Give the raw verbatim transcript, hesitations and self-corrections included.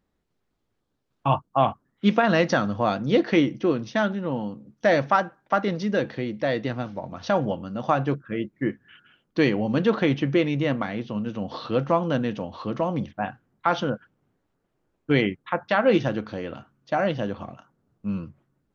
啊啊，一般来讲的话，你也可以就像这种带发发电机的可以带电饭煲嘛，像我们的话就可以去，对，我们就可以去便利店买一种那种盒装的那种盒装米饭，它是，对，它加热一下就可以了，加热一下就好了。嗯。